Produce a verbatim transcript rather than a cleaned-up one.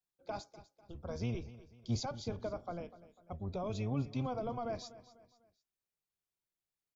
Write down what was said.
càstig, el presidi, qui sap si el cadafalet, apoteosi última de l'home bèstia.